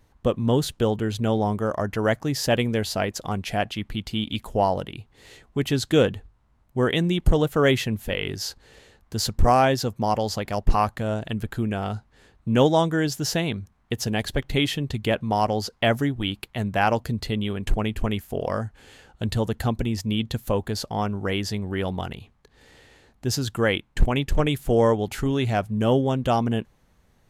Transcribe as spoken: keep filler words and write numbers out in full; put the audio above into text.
but most builders no longer are directly setting their sights on ChatGPT equality, which is good. We're in the proliferation phase. The surprise of models like Alpaca and Vicuna no longer is the same. It's an expectation to get models every week, and that'll continue in twenty twenty-four until the companies need to focus on raising real money. This is great. twenty twenty-four will truly have no one dominant